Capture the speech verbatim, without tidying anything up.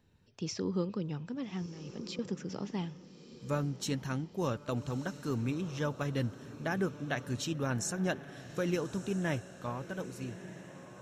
thì xu hướng của nhóm các mặt hàng này vẫn chưa thực sự rõ ràng. Vâng, chiến thắng của Tổng thống đắc cử Mỹ Joe Biden đã được đại cử tri đoàn xác nhận. Vậy liệu thông tin này có tác động gì?